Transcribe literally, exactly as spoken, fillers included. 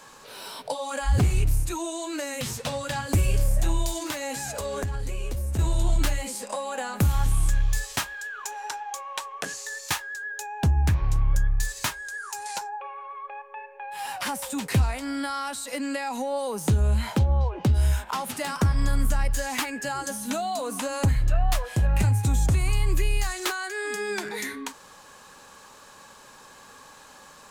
Oder liebst du mich, oder liebst du mich, oder liebst du mich, oder was? Hast du keinen Arsch in der Hose? Auf der anderen Seite hängt alles lose. Kannst du stehen wie ein Mann?